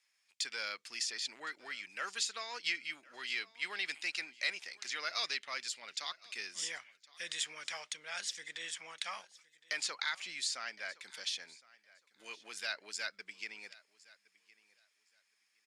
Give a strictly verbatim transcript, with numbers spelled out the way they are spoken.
to the police station, were were you nervous at all? You you were you you weren't even thinking anything because you're like, oh, they probably just want to talk because yeah, they just want to talk to me. I just figured they just want to talk. And so after you signed that confession, was that was that the beginning of?